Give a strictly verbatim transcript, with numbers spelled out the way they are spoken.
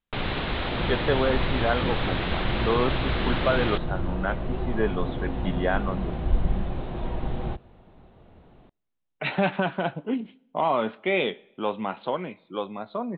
Yo te voy a decir algo, compa. Todo esto es culpa de los Anunnakis y de los reptilianos. No, es que los masones, los masones